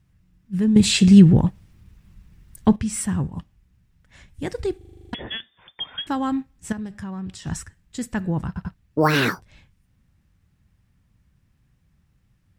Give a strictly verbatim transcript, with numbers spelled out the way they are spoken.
wymyśliło, opisało. Ja do tej trwałam, zamykałam trzask. Czysta głowa. Wow.